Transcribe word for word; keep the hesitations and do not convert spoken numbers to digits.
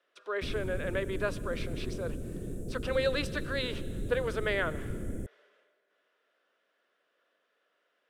desperation and, and maybe desperation, she said, "So can we at least agree that it was a man?"